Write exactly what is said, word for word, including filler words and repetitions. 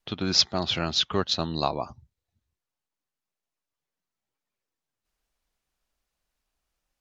to the dispenser and squirt some lava.